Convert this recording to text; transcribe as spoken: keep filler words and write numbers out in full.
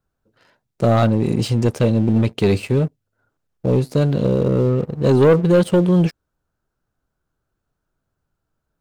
Daha hani işin detayını bilmek gerekiyor. O yüzden e, ya zor bir ders olduğunu